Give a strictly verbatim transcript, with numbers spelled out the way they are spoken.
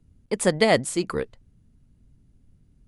It's a dead secret.